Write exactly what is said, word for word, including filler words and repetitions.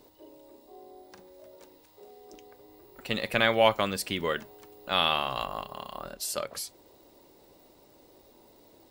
Can, can I walk on this keyboard? Ah, that sucks.